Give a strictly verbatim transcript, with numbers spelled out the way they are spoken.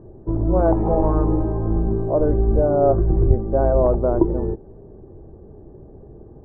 platforms, other stuff. Here's dialogue box. You know,